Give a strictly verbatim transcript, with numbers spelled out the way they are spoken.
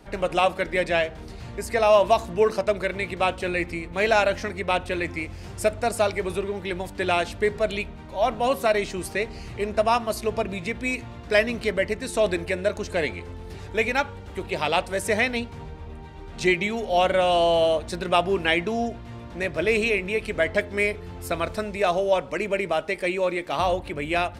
बदलाव कर दिया जाए। इसके अलावा वक्फ बोर्ड खत्म करने की बात चल रही थी, महिला आरक्षण की बात चल रही थी, सत्तर साल के बुजुर्गों के लिए मुफ्त इलाज, पेपर लीक और बहुत सारे इश्यूज थे। इन तमाम मसलों पर बीजेपी प्लानिंग किए बैठे थे सौ दिन के अंदर कुछ करेंगे, लेकिन अब क्योंकि हालात वैसे हैं नहीं, जेडीयू और चंद्रबाबू नायडू ने भले ही एनडीए की बैठक में समर्थन दिया हो और बड़ी बड़ी बातें कही और ये कहा हो कि भैया